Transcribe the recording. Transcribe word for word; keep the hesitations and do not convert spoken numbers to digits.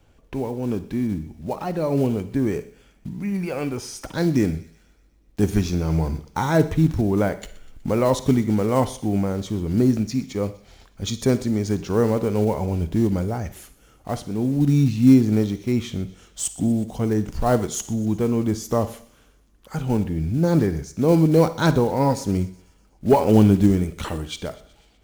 do I want to do? Why do I want to do it? Really understanding the vision I'm on. I had people like my last colleague in my last school, man, she was an amazing teacher. And she turned to me and said, Jerome, I don't know what I want to do with my life. I spent all these years in education, school, college, private school, done all this stuff. I don't want to do none of this. No, no adult asked me what I want to do and encourage that.